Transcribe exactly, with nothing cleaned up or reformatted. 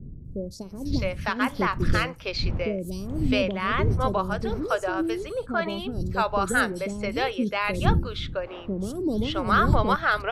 فقط لبخند کشیده. فعلا ما باهاتون خداحافظی میکنیم تا با هم به صدای دریا گوش کنیم. شما هم با ما همراه